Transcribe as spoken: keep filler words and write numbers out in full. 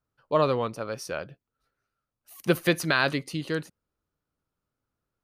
What other ones have I said? The Fitzmagic t-shirts.